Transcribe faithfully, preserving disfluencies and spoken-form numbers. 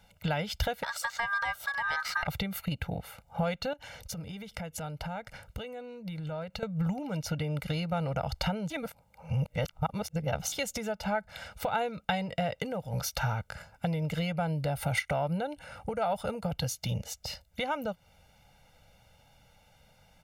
Gleich treffe ich auf dem Friedhof. Heute, zum Ewigkeitssonntag, bringen die Leute Blumen zu den Gräbern oder auch Tannen. Hier ist dieser Tag vor allem ein Erinnerungstag an den Gräbern der Verstorbenen oder auch im Gottesdienst. Wir haben doch